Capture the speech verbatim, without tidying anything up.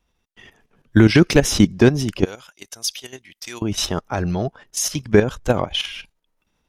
Le jeu classique d'Unzicker est inspiré du théoricien allemand Siegbert Tarrasch.